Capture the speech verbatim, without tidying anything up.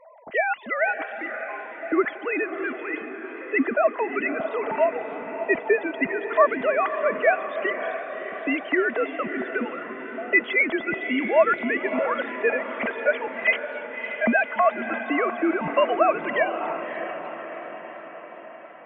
To explain it simply, think about opening a soda bottle. It fizzes because carbon dioxide gas escapes. SeaCure does something similar. It changes the seawater to make it more acidic in a special tank, and that causes the C O two to bubble out as a gas.